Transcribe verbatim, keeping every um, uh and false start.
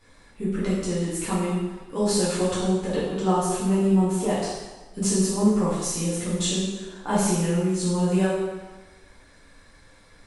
who predicted its coming, also foretold that it would last for many months yet, and since one prophecy has come true, I see no reason why the other